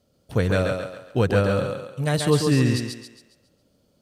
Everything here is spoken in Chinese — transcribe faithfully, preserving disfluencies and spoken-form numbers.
毁了我的，应该说是